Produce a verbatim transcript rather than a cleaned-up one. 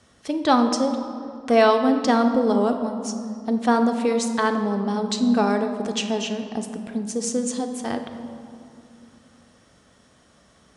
Feeling daunted, they all went down below at once and found the fierce animal mounting guard over the treasure as the princesses had said.